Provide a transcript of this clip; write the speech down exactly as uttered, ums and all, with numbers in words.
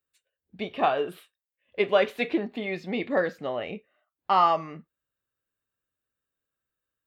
because it likes to confuse me personally. Um,